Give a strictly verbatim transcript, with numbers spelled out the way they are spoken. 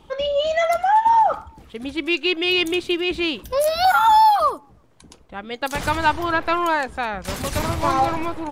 Nanihina naman ako! Si Missy Biggy, Missy Missy! No! Ya me está pescando la pura, está en una de esas.